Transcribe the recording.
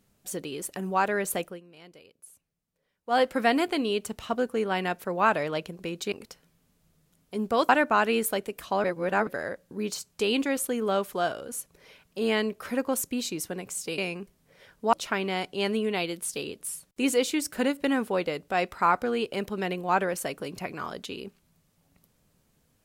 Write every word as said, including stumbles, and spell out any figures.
subsidies and water recycling mandates, while it prevented the need to publicly line up for water like in Beijing. In both water bodies like the Colorado River reached dangerously low flows, and critical species went extinct. While China and the United States, these issues could have been avoided by properly implementing water recycling technology.